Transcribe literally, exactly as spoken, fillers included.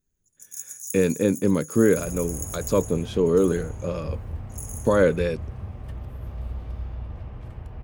And and in my career, I know I talked on the show earlier, uh, prior that